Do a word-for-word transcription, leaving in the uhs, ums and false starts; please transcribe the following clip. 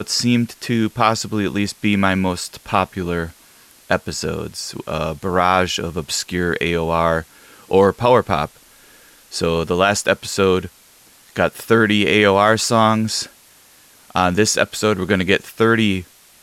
seemed to possibly at least be my most popular episodes, a barrage of obscure A O R or power pop. So the last episode got thirty A O R songs. On this episode, we're going to get thirty